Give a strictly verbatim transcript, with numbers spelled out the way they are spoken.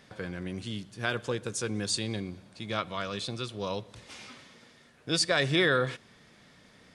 I mean, he had a plate that said missing, and he got violations as well. This guy here,